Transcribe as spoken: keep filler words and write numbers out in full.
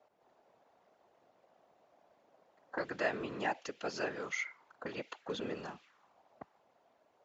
когда меня ты позовешь, клип кузьмина.